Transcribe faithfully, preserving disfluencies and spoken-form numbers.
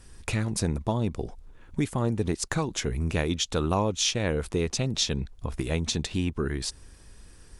accounts in the Bible, we find that its culture engaged a large share of the attention of the ancient Hebrews.